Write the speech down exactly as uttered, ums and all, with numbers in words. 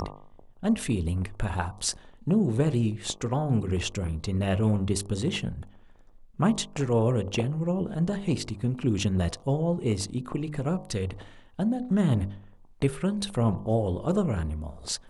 and feeling, perhaps, no very strong restraint in their own disposition, might draw a general and a hasty conclusion that all is equally corrupted, and that men, different from all other animals,